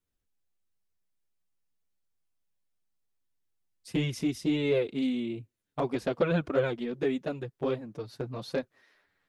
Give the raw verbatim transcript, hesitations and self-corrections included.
Sí, sí, sí, eh, y aunque sea cuál es el problema, que ellos te evitan después, entonces no sé.